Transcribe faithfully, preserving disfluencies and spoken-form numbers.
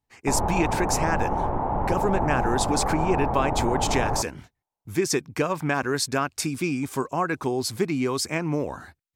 is Beatrix Haddon. Government Matters was created by George Jackson. Visit gov matters dot t v for articles, videos, and more.